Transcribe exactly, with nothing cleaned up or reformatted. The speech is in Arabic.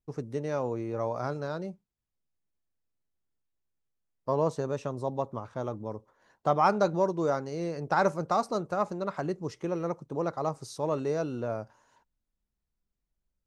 يشوف الدنيا ويروقها لنا يعني. خلاص يا باشا نظبط مع خالك برضه. طب عندك برضه يعني ايه، انت عارف، انت اصلا انت عارف ان انا حليت مشكله اللي انا كنت بقولك عليها في الصاله اللي هي